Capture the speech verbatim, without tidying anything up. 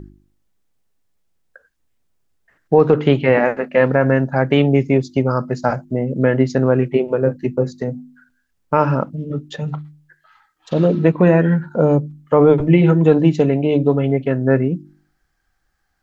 वो तो ठीक है यार, कैमरामैन था, टीम भी थी उसकी वहां पे साथ में, मेडिसिन वाली टीम अलग थी फर्स्ट टाइम। हाँ हाँ। अच्छा। चलो देखो यार, प्रोबेबली हम जल्दी चलेंगे, एक दो महीने के अंदर ही।